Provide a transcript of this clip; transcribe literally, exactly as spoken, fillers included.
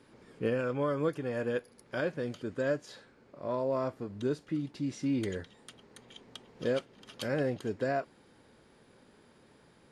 Yeah, the more I'm looking at it, I think that that's all off of this P T C here. Yep, I think that that